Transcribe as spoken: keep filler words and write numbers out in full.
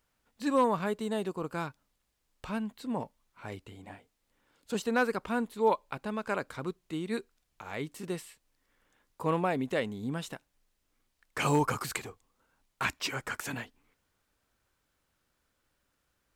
ズボンを履いていないどころか、パンツも履いていない。そしてなぜかパンツを頭からかぶっているあいつです。この前みたいに言いました。顔を隠すけど、あっちは隠さない。